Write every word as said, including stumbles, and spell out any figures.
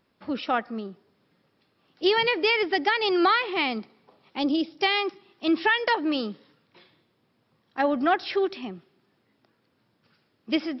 who shot me. Even if there is a gun in my hand and he stands in front of me, I would not shoot him. This is